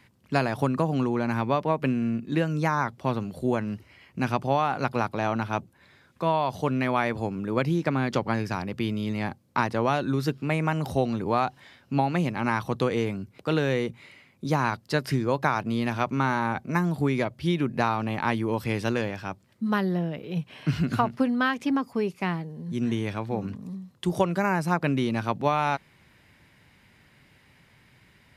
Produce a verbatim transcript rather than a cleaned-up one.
หลายๆคนก็คงรู้แล้วนะครับว่าก็เป็นเรื่องยากพอสมควรนะครับเพราะว่าหลักๆแล้วนะครับก็คนในวัยผมหรือว่าที่กำลังจบการศึกษาในปีนี้เนี่ยอาจจะว่ารู้สึกไม่มั่นคงหรือว่ามองไม่เห็นอนาคตตัวเองก็เลยอยากจะถือโอกาสนี้นะครับมานั่งคุยกับพี่ดุจดาวใน Are You Okay ซะเลยครับมาเลย ขอบคุณมากที่มาคุยกันยินดีครับผมทุกคนก็น่าจะทราบกันดีนะครับว่า